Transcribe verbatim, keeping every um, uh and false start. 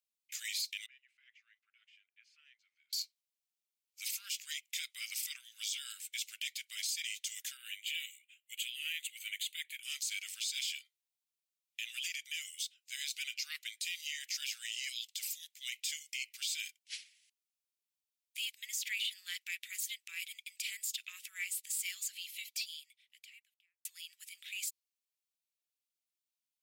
Increase in manufacturing production is signs of this. The first rate cut by the Federal Reserve is predicted by Citi to occur in June, which aligns with an expected onset of recession. In related news, there has been a drop in ten-year Treasury yield to four point two eight percent. The administration led by President Biden intends to authorize the sales of E fifteen, a type of gasoline with increased